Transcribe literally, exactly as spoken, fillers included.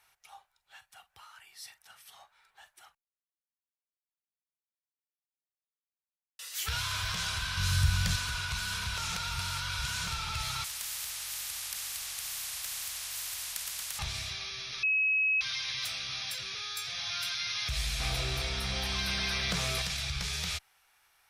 floor, let the bodies hit the floor, let the